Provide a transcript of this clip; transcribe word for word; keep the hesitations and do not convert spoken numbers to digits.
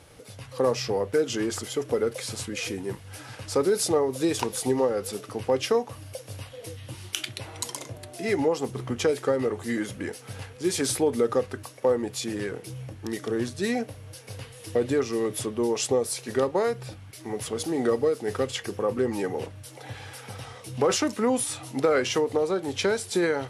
хорошо. Опять же, если все в порядке с освещением. Соответственно, вот здесь вот снимается этот колпачок. И можно подключать камеру к ю эс би. Здесь есть слот для карты памяти microSD. Поддерживается до шестнадцати гигабайт. Вот с восьмигигабайтной карточкой проблем не было. Большой плюс, да, еще вот на задней части